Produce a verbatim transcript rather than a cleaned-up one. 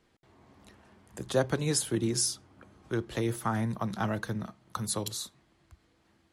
The Japanese release will play fine on American consoles.